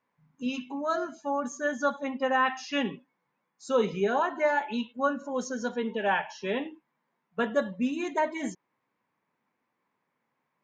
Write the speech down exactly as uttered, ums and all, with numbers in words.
equal forces of interaction. So here there are equal forces of interaction, but the B that is